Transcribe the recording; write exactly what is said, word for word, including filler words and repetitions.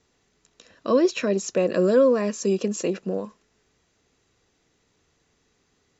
always try to spend a little less so you can save more